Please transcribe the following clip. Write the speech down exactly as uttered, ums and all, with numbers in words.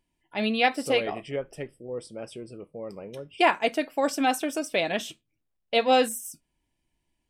I mean, you have to so take... Wait, did you have to take four semesters of a foreign language? Yeah, I took four semesters of Spanish. It was